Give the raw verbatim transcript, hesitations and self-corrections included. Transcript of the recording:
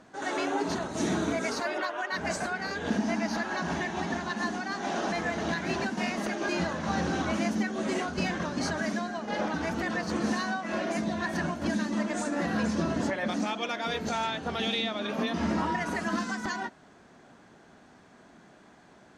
De mí mucho, de que soy una buena gestora, de que soy una mujer muy trabajadora, pero el cariño que he sentido en este último tiempo y sobre todo con este resultado es lo más emocionante que puedo decir. ¿Se le pasaba por la cabeza esta mayoría, Patricia? Hombre, se nos ha pasado.